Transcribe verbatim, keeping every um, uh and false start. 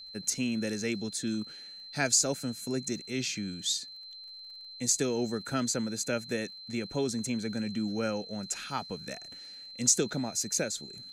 a team that is able to have self-inflicted issues and still overcome some of the stuff that the opposing teams are going to do well on top of that and still come out successfully.